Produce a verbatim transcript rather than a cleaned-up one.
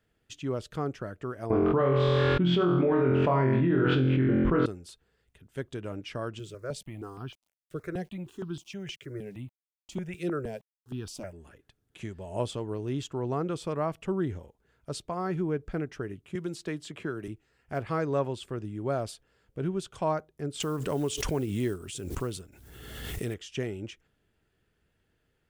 U S contractor Alan Kroos, who served more than five years in Cuban prisons, convicted on charges of espionage for connecting Cuba's Jewish community to the internet via satellite. Cuba also released Rolando Saraf Torrijos, a spy who had penetrated Cuban state security at high levels for the U S, but who was caught and served almost twenty years in prison. In exchange,